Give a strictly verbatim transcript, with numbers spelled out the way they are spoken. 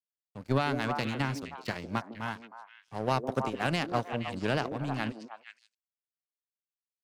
ผมคิดว่างานวิจัยนี้น่าสนใจมากๆเพราะว่าปกติแล้วเนี่ยเราคงเห็นอยู่แล้วแหละว่ามีงาน